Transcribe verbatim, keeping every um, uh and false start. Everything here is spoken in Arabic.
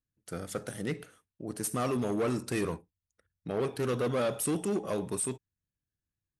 تفتح عينيك وتسمع له موال طيرة. موال طيرة ده بقى بصوته او بصوت